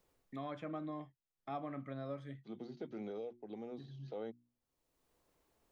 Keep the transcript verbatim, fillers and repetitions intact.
No, chama no. Ah, bueno, emprendedor sí. Pues le pusiste emprendedor, por lo Sí, sí, menos sí. saben